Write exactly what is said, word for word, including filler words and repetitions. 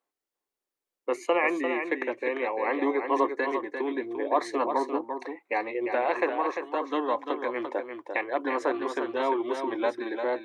بس انا عندي فكره تاني او عندي وجهه نظر تاني بتقول ان ارسنال برضه يعني انت اخر مره شفتها في دوري الابطال كان امتى؟ يعني قبل مثلا الموسم ده والموسم اللي قبل اللي فات